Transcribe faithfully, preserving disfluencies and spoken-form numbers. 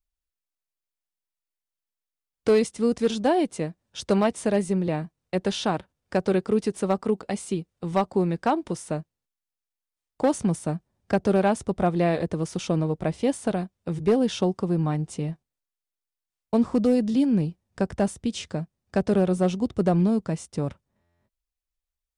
То есть вы утверждаете, что мать сыра Земля – это шар, который крутится вокруг оси в вакууме кампуса, космоса, который раз поправляю этого сушеного профессора в белой шелковой мантии. Он худой и длинный, как та спичка, которую разожгут подо мною костер.